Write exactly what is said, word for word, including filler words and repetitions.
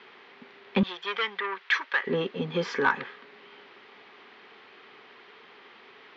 and he didn't do too badly in his life.